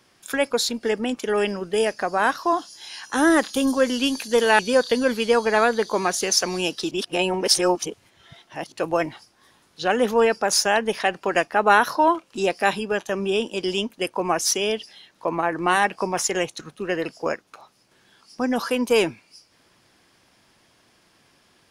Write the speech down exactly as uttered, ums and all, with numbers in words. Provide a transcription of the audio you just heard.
fleco simplemente lo enudé acá abajo. Ah, tengo el link de la video, tengo el video grabado de cómo hacer esa muñequita en un vestido. Esto, bueno, ya les voy a pasar, dejar por acá abajo y acá arriba también el link de cómo hacer, cómo armar, cómo hacer la estructura del cuerpo. Bueno, gente,